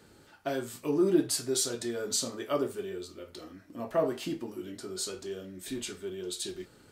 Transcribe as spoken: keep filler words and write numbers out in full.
I've alluded to this idea in some of the other videos that I've done, and I'll probably keep alluding to this idea in future videos too.